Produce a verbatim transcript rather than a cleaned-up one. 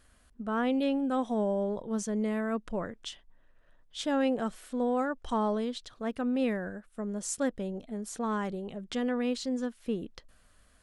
Binding the whole was a narrow porch, showing a floor polished like a mirror from the slipping and sliding of generations of feet.